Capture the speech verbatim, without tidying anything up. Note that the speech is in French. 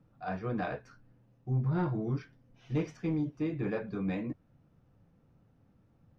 à jaunâtre ou brun rouge l'extrémité de l'abdomen.